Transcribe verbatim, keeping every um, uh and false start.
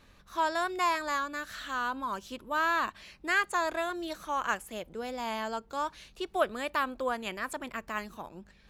คอเริ่มแดงแล้วนะคะหมอคิดว่าน่าจะเริ่มมีคออักเสบด้วยแล้วแล้วก็ที่ปวดเมื่อยตามตัวเนี่ยน่าจะเป็นอาการของ